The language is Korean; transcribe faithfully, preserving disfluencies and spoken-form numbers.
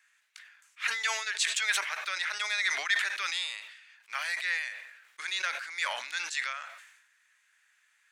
한 영혼을 집중해서 봤더니, 한 영혼에게 몰입했더니 나에게 은이나 금이 없는지가